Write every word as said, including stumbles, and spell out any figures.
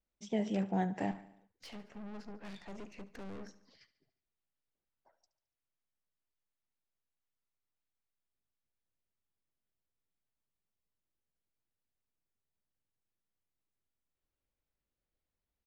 Si así aguanta. Ya podemos jugar casi que todos.